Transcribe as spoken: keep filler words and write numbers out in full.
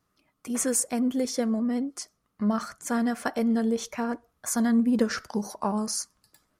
Dieses endliche Moment macht seine Veränderlichkeit, seinen Widerspruch aus.